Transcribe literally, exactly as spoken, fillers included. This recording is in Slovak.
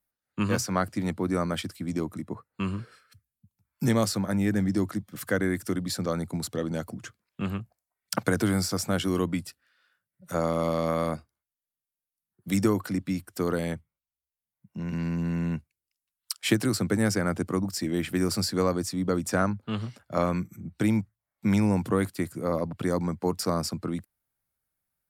Uh-huh. Ja som aktívne podielam na všetkých videoklipoch. Uh-huh. Nemal som ani jeden videoklip v kariére, ktorý by som dal niekomu spraviť na kľúč. Uh-huh. Pretože som sa snažil robiť uh, videoklipy, ktoré mm, šetril som peniaze aj na tej produkcii, vieš, vedel som si veľa vecí vybaviť sám. Uh-huh. Um, pri minulom projekte, uh, alebo pri albume Porcelán som prvý